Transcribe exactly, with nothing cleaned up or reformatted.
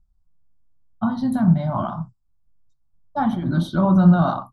啊，现在没有了。下雪的时候真的